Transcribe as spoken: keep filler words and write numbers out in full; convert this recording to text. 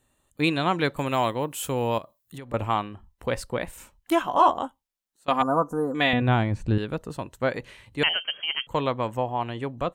Och innan han blev kommunalråd så jobbade han på S K F. Jaha. Så han har varit med i näringslivet och sånt. Jag kollar bara, vad har han jobbat